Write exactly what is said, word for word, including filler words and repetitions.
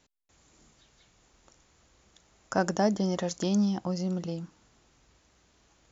когда день рождения у земли